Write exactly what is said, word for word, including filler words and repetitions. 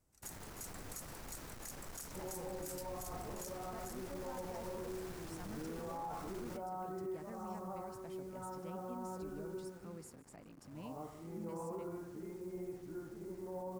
Together, we have a very special guest today in studio, which is always so exciting to me. Miss Nicole.